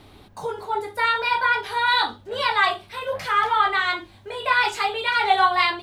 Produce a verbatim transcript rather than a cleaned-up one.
คุณควรจะจ้างแม่บ้านเพิ่มนี่อะไรให้ลูกค้ารอนานไม่ได้ใช้ไม่ได้เลยโรงแรม